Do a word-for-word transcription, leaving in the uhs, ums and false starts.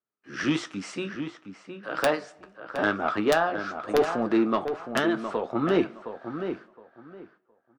Jusqu'ici, jusqu'ici reste un mariage profondément informé.